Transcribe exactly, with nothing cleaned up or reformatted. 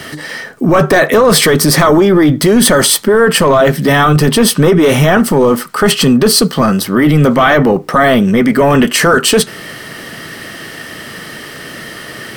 what that illustrates is how we reduce our spiritual life down to just maybe a handful of Christian disciplines, reading the Bible, praying, maybe going to church, just